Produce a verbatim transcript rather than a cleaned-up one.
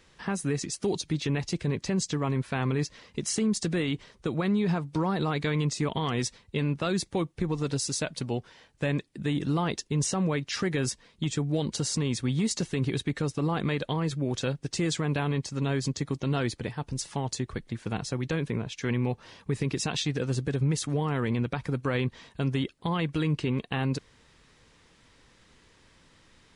has this. It's thought to be genetic and it tends to run in families. It seems to be that when you have bright light going into your eyes, in those people that are susceptible, then the light in some way triggers you to want to sneeze. We used to think it was because the light made eyes water, the tears ran down into the nose and tickled the nose, but it happens far too quickly for that, so we don't think that's true anymore. We think it's actually that there's a bit of miswiring in the back of the brain and the eye blinking and